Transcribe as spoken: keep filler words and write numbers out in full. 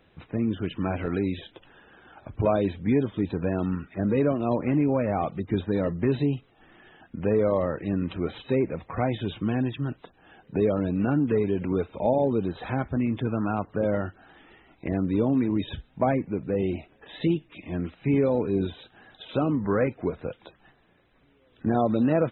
of things which matter least applies beautifully to them, and they don't know any way out because they are busy, they are into a state of crisis management, they are inundated with all that is happening to them out there, and the only respite that they seek and feel is some break with it. Now, the net